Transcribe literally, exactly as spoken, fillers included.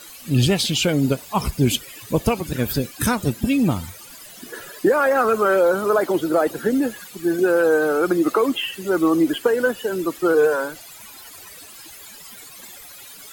zesenzeventig acht. Dus wat dat betreft uh, gaat het prima. Ja, ja, we, hebben, we lijken onze draai te vinden. Dus, uh, we hebben een nieuwe coach, we hebben wat nieuwe spelers. En dat, uh,